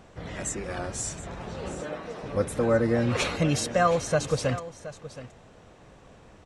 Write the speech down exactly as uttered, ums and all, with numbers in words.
S E S. What's the word again? Can you spell sesquicent?